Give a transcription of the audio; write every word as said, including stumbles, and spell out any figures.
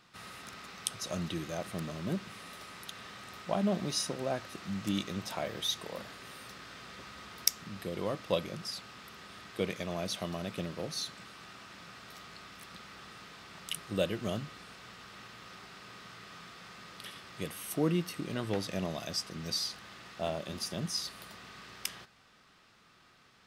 Let's undo that for a moment. Why don't we select the entire score? Go to our plugins, go to Analyze Harmonic Intervals, let it run. We had forty-two intervals analyzed in this uh, instance.